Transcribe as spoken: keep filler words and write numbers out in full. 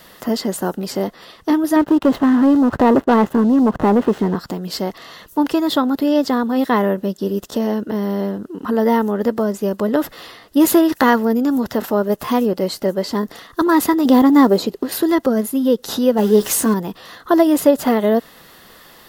تش حساب میشه. امروز هم توی کشورهای مختلف با اسامی مختلفی شناخته میشه. ممکنه شما توی یه جمع‌هایی قرار بگیرید که حالا در مورد بازی بلوف یه سری قوانین متفاوت تری داشته باشن، اما اصلا نگران نباشید، اصول بازی یکیه و یکسانه. حالا یه سری تغییرات